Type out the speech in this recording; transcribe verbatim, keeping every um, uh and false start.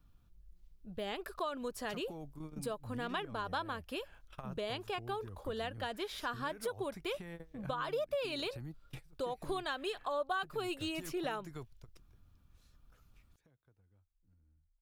Bank কর্মচারী যখন আমার বাবা মাকে ব্যাঙ্ক অ্যাকাউন্ট খোলার কাজে সাহায্য করতে বাড়িতে এলেন, তখন আমি অবাক হয়ে গিয়েছিলাম।